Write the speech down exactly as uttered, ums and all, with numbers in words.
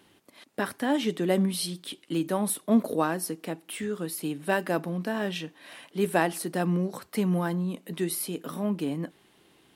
Partage de la musique, les danses hongroises capturent ces vagabondages, les valses d'amour témoignent de ces rengaines.